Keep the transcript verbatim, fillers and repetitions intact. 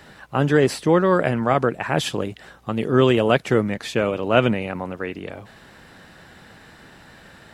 Andre Stortor and Robert Ashley on the early Electro Mix show at eleven a.m. on the radio.